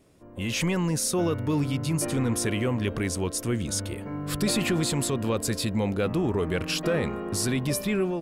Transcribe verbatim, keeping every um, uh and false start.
Ячменный солод был единственным сырьем для производства виски. В тысяча восемьсот двадцать седьмом году Роберт Штайн зарегистрировал